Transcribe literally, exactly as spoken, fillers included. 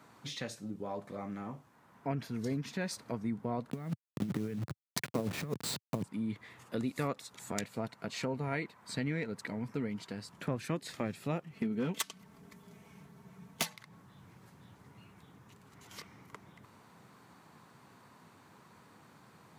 Test of the Wild Glam now. On to the range test of the Wild Glam. I'm doing twelve shots of the Elite Darts fired flat at shoulder height. So anyway, let's go on with the range test. twelve shots fired flat, here we go.